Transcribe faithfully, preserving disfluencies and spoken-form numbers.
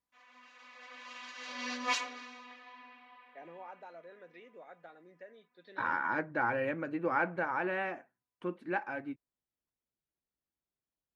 يعني هو عدى على ريال مدريد وعدى على مين تاني؟ توتنهام. عدى على ريال مدريد وعدى على توت لا دي